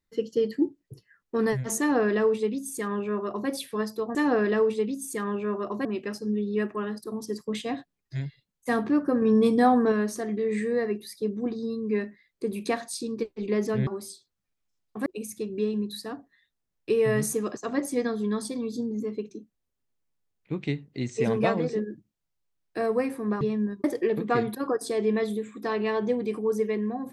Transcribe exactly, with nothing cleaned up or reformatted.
affecté et tout. On a ça euh, là où j'habite, c'est un genre. En fait, il faut restaurant. Ça, euh, là où j'habite, c'est un genre. En fait, mais personne ne y va pour le restaurant, c'est trop cher. Mm. C'est un peu comme une énorme euh, salle de jeu avec tout ce qui est bowling, euh, t'as du karting, t'as du laser Mm. aussi. En fait, escape game et tout ça. Et euh, Mhm. c'est en fait, c'est dans une ancienne usine désaffectée. Ok. Et c'est Ils un ont bar gardé aussi? le. Euh, ouais, ils font bar game. En fait, la plupart Ok. du temps, quand il y a des matchs de foot à regarder ou des gros événements,